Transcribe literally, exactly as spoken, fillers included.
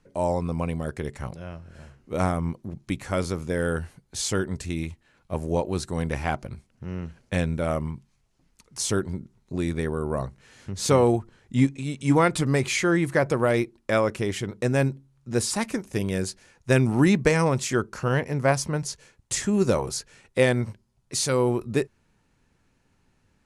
all in the money market account oh, yeah. um, because of their certainty of what was going to happen. Mm. And um, certainly they were wrong. So you, you want to make sure you've got the right allocation. And then the second thing is then rebalance your current investments to those. And so the,